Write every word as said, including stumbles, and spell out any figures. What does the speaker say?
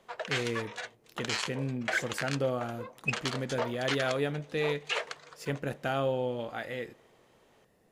eh, que te estén forzando a cumplir metas diarias. Obviamente siempre ha estado, eh,